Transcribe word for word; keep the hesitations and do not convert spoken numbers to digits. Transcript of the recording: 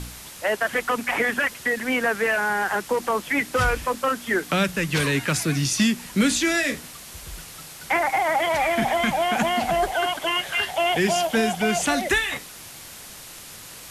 Eh, t'as fait comme Cahuzac, c'est lui, il avait un, un compte en Suisse, toi, un contentieux. Ah, ta gueule, allez, casse-toi d'ici. Monsieur Espèce de saleté!